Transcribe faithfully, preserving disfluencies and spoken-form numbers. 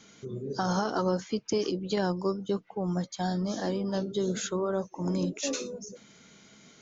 aha aba afite ibyago byo kuma cyane ari nabyo bishobora kumwica